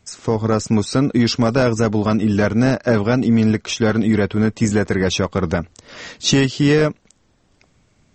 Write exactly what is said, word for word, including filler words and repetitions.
Fogh Rasmussen uyushmada a'zo bo'lgan illarni afg'on iminlik kuchlarini uyratuvni tezlatirga chaqirdi. Chexiya